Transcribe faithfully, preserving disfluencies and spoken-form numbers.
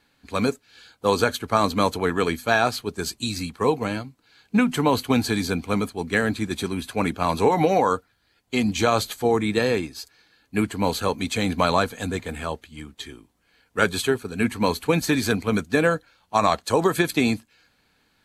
Plymouth. Those extra pounds melt away really fast with this easy program. Nutrimost Twin Cities in Plymouth will guarantee that you lose twenty pounds or more in just forty days. Nutrimost helped me change my life, and they can help you too. Register for the Nutrimost Twin Cities in Plymouth dinner on October fifteenth.